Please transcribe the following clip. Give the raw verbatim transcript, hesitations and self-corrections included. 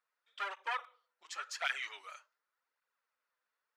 तोड़ पर कुछ अच्छा ही होगा।